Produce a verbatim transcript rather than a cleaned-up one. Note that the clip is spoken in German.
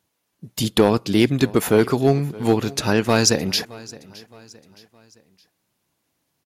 Die dort lebende Bevölkerung wurde teilweise entschädigt.